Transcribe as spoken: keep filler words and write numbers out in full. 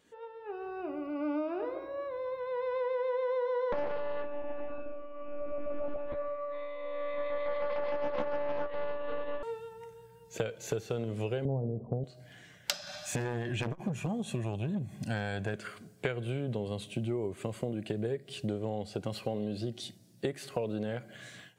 Ça, ça sonne vraiment à nos comptes. J'ai beaucoup de chance aujourd'hui euh, d'être perdu dans un studio au fin fond du Québec devant cet instrument de musique extraordinaire